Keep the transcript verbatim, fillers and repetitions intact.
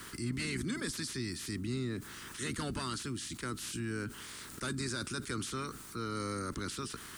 est bienvenu, mais c'est, c'est bien récompensé aussi quand tu euh, aides des athlètes comme ça. Euh, après ça, ça,